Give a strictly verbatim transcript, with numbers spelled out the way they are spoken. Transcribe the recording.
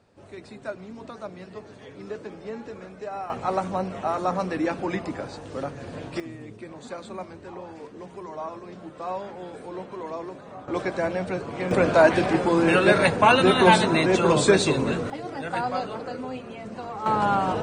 Que exista el mismo tratamiento independientemente a, a, las, a las banderías políticas, ¿verdad? Que, que no sean solamente los, los colorados los imputados o, o los colorados los, los que tengan que enfrentar este tipo de, Pero le respaldan de, de, de, de procesos. ¿Hay un respaldo del movimiento a